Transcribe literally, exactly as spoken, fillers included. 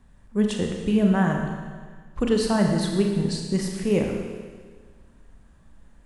Richard, be a man. Put aside this weakness, this fear.